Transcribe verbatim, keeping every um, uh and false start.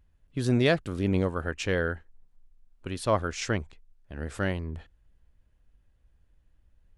He was in the act of leaning over her chair, but he saw her shrink and refrained.